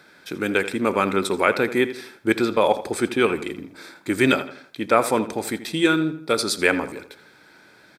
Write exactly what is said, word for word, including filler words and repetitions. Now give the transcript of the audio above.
Wenn der Klimawandel so weitergeht, wird es aber auch Profiteure geben, Gewinner, die davon profitieren, dass es wärmer wird.